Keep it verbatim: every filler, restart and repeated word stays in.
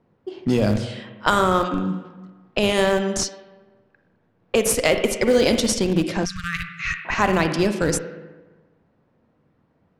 Yeah. Um, and it's it's really interesting because when I had an idea for a